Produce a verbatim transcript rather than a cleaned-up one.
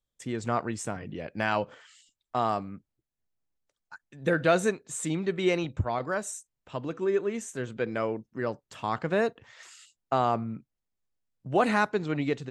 He has not re-signed yet. Now, um, there doesn't seem to be any progress publicly, at least. There's been no real talk of it. Um, what happens when you get to